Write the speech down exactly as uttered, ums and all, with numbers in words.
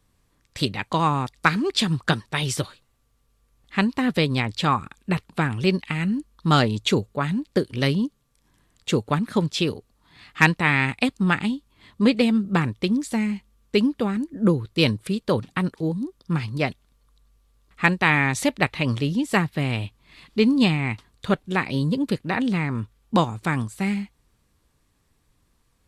thì đã có tám trăm cầm tay rồi. Hắn ta về nhà trọ đặt vàng lên án, mời chủ quán tự lấy. Chủ quán không chịu, hắn ta ép mãi mới đem bản tính ra, tính toán đủ tiền phí tổn ăn uống mà nhận. Hắn ta xếp đặt hành lý ra về, đến nhà thuật lại những việc đã làm, bỏ vàng ra.